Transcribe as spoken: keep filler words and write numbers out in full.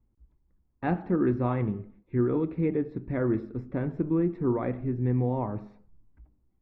After resigning, he relocated to Paris ostensibly to write his memoirs.